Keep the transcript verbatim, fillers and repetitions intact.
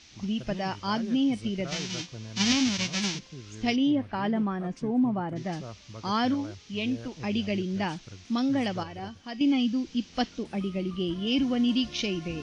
ದ್ವೀಪದ ಆಗ್ನೇಯ ತೀರದಲ್ಲಿ ಅಣೆನೊರೆಗಳು ಸ್ಥಳೀಯ ಕಾಲಮಾನ ಸೋಮವಾರದ ಆರು ಎಂಟು ಅಡಿಗಳಿಂದ ಮಂಗಳವಾರ ಹದಿನೈದು ಇಪ್ಪತ್ತು ಅಡಿಗಳಿಗೆ ಏರುವ ನಿರೀಕ್ಷೆ ಇದೆ.